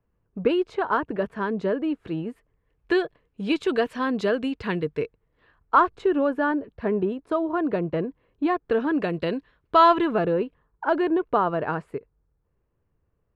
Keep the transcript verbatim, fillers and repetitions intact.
بیٚیہِ چھِ اَتھ گژھان جلدی فریز تہٕ یہِ چھُ گژھان جلدی ٹھنٛڈٕ تہِ۔ اَتھ چھِ روزان ٹھنٛڈی ژوٚوُہن گنٹن یا ترٕٛہن گنٹن پاورٕ ورٲے اگر نہٕ پاور آسہِ۔